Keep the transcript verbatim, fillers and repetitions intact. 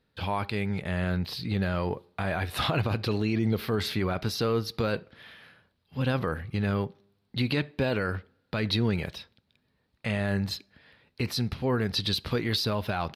talking, and, you know, I, I've thought about deleting the first few episodes, but whatever, you know, you get better by doing it. And it's important to just put yourself out